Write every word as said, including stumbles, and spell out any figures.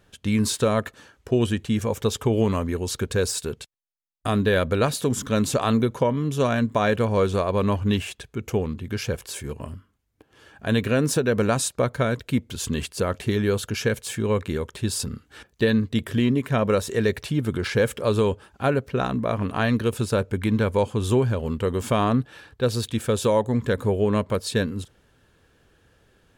Dienstag positiv auf das Coronavirus getestet. An der Belastungsgrenze angekommen seien beide Häuser aber noch nicht, betonen die Geschäftsführer. Eine Grenze der Belastbarkeit gibt es nicht, sagt Helios-Geschäftsführer Georg Thyssen. Denn die Klinik habe das elektive Geschäft, also alle planbaren Eingriffe seit Beginn der Woche so heruntergefahren, dass es die Versorgung der Corona-Patienten